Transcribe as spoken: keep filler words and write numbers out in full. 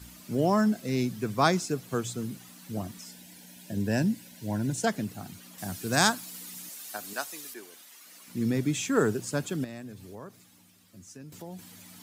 Warn a divisive person once, and then warn him a second time. After that, have nothing to do with it. You may be sure that such a man is warped and sinful